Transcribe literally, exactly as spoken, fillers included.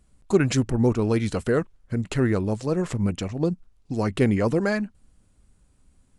Couldn't you promote a lady's affair and carry a love letter from a gentleman like any other man?